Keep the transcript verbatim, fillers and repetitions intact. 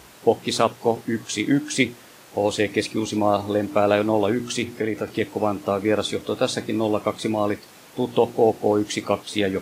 Pokkisakko yksi yksi. H C Keski-Uusimaa Lempäälä jo nolla yksi. Pelitat Kiekko Vantaa vierasjohto tässäkin nolla kaksi maalit. Tutto K K yksi kaksi ja